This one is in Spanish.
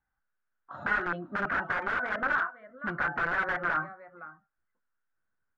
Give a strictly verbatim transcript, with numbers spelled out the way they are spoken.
Jolín, me encantaría verla, me encantaría verla.